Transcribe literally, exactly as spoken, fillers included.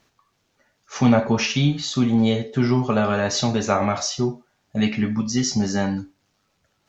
Funakoshi soulignait toujours la relation des arts martiaux avec le bouddhisme zen.